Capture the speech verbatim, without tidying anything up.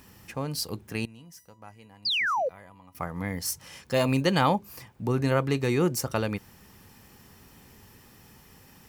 og trainings kabahin aning C C R ang mga farmers. Kaya ang Mindanao vulnerable gayud sa kalamidad.